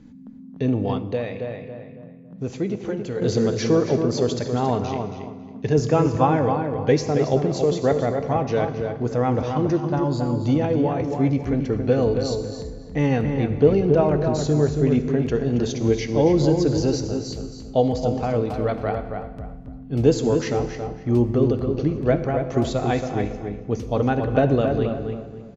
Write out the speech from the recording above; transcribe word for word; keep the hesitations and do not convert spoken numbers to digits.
in one day. The three D printer is a mature open source technology. It has gone viral based on the open source RepRap project with around one hundred thousand D I Y three D printer builds and a billion dollar consumer three D printer industry which owes its existence almost entirely to RepRap. In this workshop, you will build a complete RepRap Prusa i three with automatic bed leveling,